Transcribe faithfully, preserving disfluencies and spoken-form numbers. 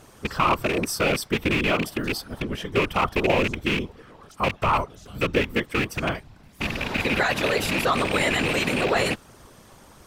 the confidence. Uh, speaking of youngsters, I think we should go talk to Wally McGee about the big victory tonight. Congratulations on the win and leading the way.